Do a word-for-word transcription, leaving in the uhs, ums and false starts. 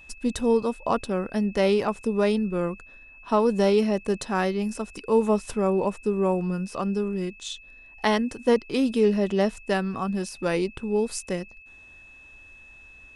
We told of Otter and they of the Wainburg, how they had the tidings of the overthrow of the Romans on the ridge, and that Egil had left them on his way to Wulfstead.